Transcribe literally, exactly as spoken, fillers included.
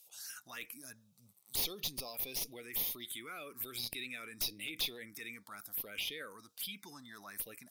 like a surgeon's office where they freak you out versus getting out into nature and getting a breath of fresh air, or the people in your life, like an